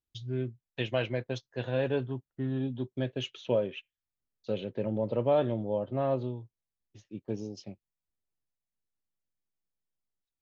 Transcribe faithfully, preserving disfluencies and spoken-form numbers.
de, tens mais metas de carreira do que, do que metas pessoais. Ou seja, ter um bom trabalho, um bom ordenado e, e coisas assim.